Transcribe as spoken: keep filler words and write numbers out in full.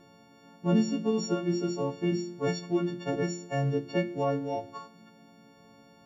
Municipal Services Office, Westwood Terrace and the Teck Whye Walk.